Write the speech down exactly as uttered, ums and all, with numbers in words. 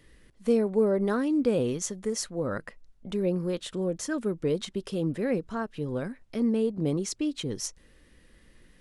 There were nine days of this work, during which Lord Silverbridge became very popular and made many speeches.